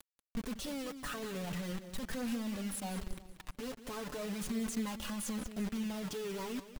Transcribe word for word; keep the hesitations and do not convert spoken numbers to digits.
But the king looked kindly at her, took her hand and said, "Wilt thou go with me to my castle and be my dear wife?"